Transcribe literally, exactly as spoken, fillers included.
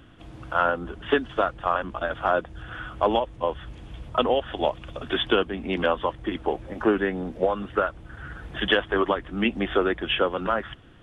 And since that time, I have had a lot of, an awful lot of disturbing emails off people, including ones that suggest they would like to meet me so they could shove a knife